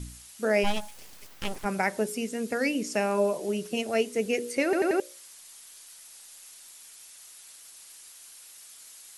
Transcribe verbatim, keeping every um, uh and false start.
break and come back with season three. So we can't wait to get to it.